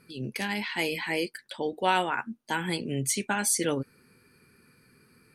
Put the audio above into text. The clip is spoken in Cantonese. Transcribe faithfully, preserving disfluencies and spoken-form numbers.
田街係喺土瓜灣，但係唔知巴士路